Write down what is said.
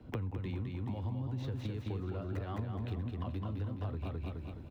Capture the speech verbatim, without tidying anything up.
പെൺകുട്ടിയും മുഹമ്മദ് ഷഫിയെ പോലുള്ള ഗ്രാമമുഖ്യനും അഭിനന്ദനം അർഹി.